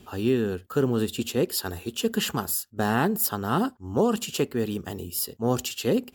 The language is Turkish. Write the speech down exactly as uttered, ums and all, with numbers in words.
Hayır, kırmızı çiçek sana hiç yakışmaz. Ben sana mor çiçek vereyim en iyisi. Mor çiçek